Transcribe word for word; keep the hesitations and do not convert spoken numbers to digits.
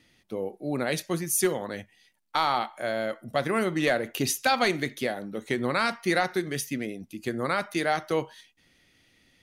una esposizione a eh, un patrimonio immobiliare che stava invecchiando, che non ha attirato investimenti, che non ha attirato